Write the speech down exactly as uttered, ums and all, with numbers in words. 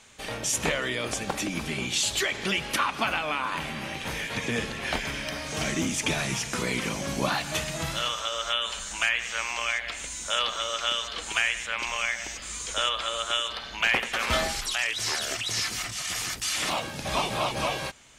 Stereos and T V, strictly top of the line. Are these guys great or what? Ho, ho, ho, buy some more. Ho, ho, ho, buy some more. Ho, ho, ho, buy some more. Buy some more. Ho, ho, ho, ho.